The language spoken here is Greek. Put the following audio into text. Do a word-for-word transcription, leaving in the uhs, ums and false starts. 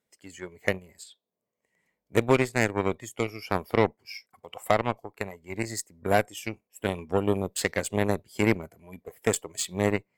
της βιομηχανίας. Δεν μπορείς να εργοδοτείς τόσους ανθρώπους από το φάρμακο και να γυρίζεις την πλάτη σου στο εμβόλιο με ψεκασμένα επιχειρήματα, μου είπε χθες το μεσημέρι